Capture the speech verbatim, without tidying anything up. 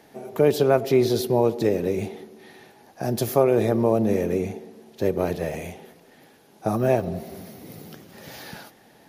Grow to love Jesus more dearly and to follow him more nearly day by day. Amen.